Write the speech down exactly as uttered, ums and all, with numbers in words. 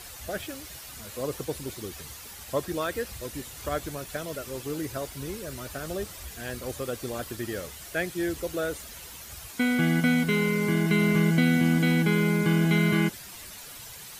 question. Right, so that's a possible solution. Hope you like it. Hope you subscribe to my channel. That will really help me and my family. And also that you like the video. Thank you. God bless.